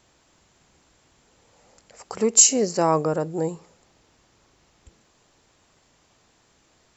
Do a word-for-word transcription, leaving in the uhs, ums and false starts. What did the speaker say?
включи загородный